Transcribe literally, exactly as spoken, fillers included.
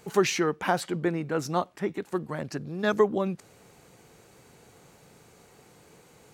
for sure, Pastor Benny does not take it for granted. Never one